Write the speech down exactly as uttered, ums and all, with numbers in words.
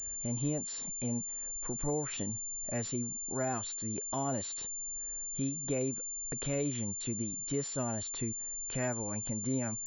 and hence in proportion as he roused the honest, he gave occasion to the dishonest to cavil and condemn